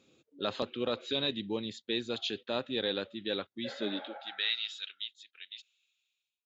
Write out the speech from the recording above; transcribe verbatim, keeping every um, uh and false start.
La fatturazione di buoni spesa accettati relativi all'acquisto di tutti i beni e servizi previsti